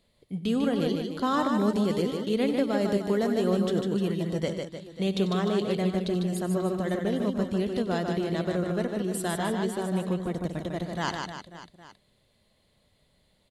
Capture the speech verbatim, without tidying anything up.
டியூரலில் car மோதியதில் இரண்டு வயது குழந்தை ஒன்று உயிரிழந்தது. நேற்று மாலை இடம்பெற்ற இந்த சம்பவம் தொடர்பில் முப்பத்தி எட்டு வயதுடைய நபர் ஒருவர் போலீசாரால் விசாரணைக்கு உட்படுத்தப்பட்டு வருகிறார்.